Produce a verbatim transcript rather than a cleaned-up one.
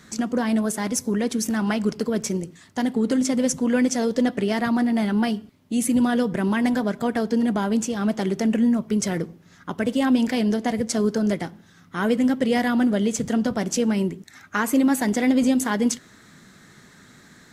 వచ్చినప్పుడు ఆయన ఓసారి స్కూల్లో చూసిన అమ్మాయి గుర్తుకు వచ్చింది. తన కూతురు చదివే స్కూల్లోనే చదువుతున్న ప్రియారామన్ అనే అమ్మాయి ఈ సినిమాలో బ్రహ్మాండంగా వర్కౌట్ అవుతుందని భావించి ఆమె తల్లిదండ్రులను ఒప్పించాడు. అప్పటికీ ఆమె ఇంకా ఎనిమిదో తరగతి చదువుతోందట. ఆ విధంగా ప్రియారామన్ వల్లి చిత్రంతో పరిచయం అయింది. ఆ సినిమా సంచలన విజయం సాధించ